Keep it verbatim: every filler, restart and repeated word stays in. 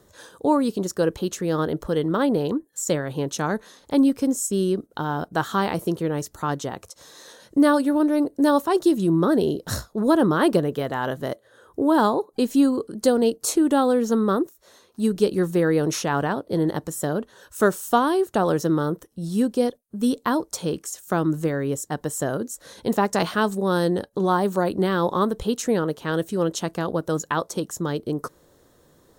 Or you can just go to Patreon and put in my name, Sarah Hanchar, and you can see uh, the Hi, I Think You're Nice project. Now you're wondering, now if I give you money, what am I going to get out of it? Well, if you donate two dollars a month, you get your very own shout out in an episode. For five dollars a month, you get the outtakes from various episodes. In fact, I have one live right now on the Patreon account if you want to check out what those outtakes might include.